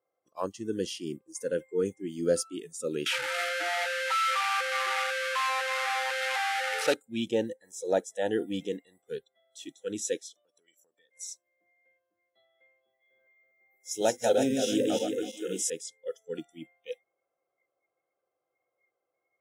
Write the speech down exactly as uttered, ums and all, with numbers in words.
onto the machine instead of going through U S B installation. Click Wiegand and select standard Wiegand input to twenty-six or thirty-four bits. Select W G output twenty-six or forty-three bit.